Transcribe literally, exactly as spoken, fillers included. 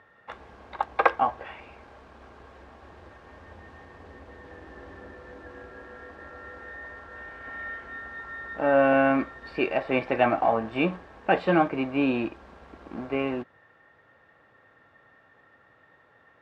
Okay. Uh, sì, adesso Instagram oggi. Poi ci sono anche di, di del